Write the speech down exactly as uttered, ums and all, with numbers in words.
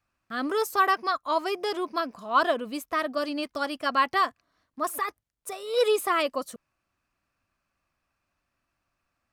हाम्रो सडकमा अवैध रूपमा घरहरू विस्तार गरिने तरिकाबाट म साँच्चै रिसाएको छु।